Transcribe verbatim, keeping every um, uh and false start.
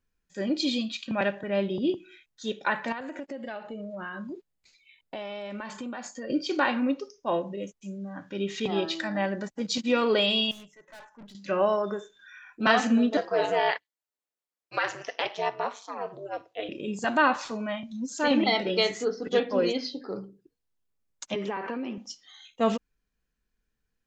bastante gente que mora por ali, que atrás da catedral tem um lago, é, mas tem bastante bairro muito pobre, assim, na periferia de Canela, bastante violência, tráfico de drogas, mas Nossa, muita coisa... Mas é que é abafado. Eles abafam, né? Não sai na imprensa. Porque é tudo super turístico. Exatamente. Então,